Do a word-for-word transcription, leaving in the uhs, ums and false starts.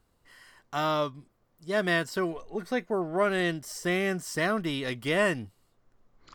Um, yeah, man. So looks like we're running Sans Soundy again.